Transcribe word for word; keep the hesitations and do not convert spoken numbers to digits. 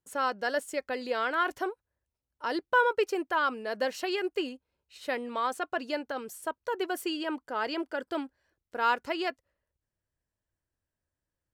सा दलस्य कल्याणार्थम् अल्पमपि चिन्तां न दर्शयन्ती षण्मासपर्यन्तं सप्तदिवसीयं कार्यं कर्तुं प्रार्थयत्।